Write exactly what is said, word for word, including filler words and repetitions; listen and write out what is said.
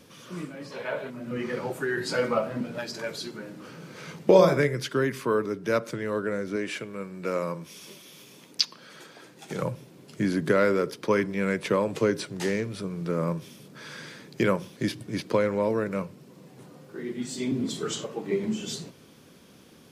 It's really nice to have him. I know you get hopefully you're excited about him, but nice to have Subban. Well, I think it's great for the depth in the organization, and um, you know, he's a guy that's played in the N H L and played some games, and um, you know, he's he's playing well right now. Greg, have you seen these first couple games just